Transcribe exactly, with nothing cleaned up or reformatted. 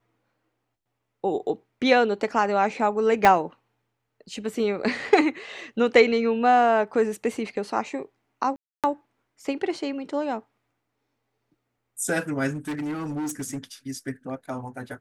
O, o piano, o teclado, eu acho algo legal. Tipo assim, eu- não tem nenhuma coisa específica, eu só acho algo legal. Sempre achei muito legal. Certo, mas não teve nenhuma música assim que te despertou aquela vontade de